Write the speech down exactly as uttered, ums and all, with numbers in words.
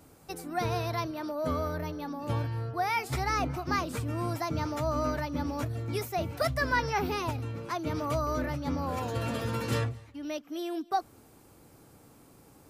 It's red, ay mi amor, ay mi amor. Where should I put my shoes, ay mi amor, ay mi amor? You say put them on your head, ay mi amor, ay mi amor. You make me un poco